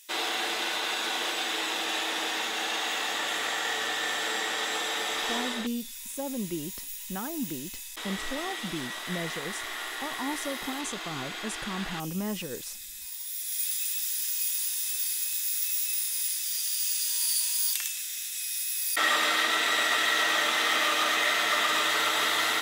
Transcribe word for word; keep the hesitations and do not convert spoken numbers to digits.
five beat, seven beat, nine beat, and twelve beat measures are also classified as compound measures.